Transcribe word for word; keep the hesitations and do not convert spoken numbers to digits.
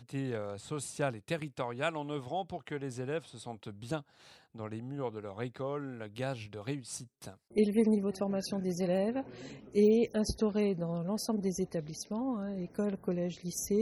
euh, sociale et territoriale en œuvrant pour que les élèves se sentent bien dans les murs de leur école, gage de réussite. Élever le niveau de formation des élèves et instaurer dans l'ensemble des établissements, hein, écoles, collèges, lycées,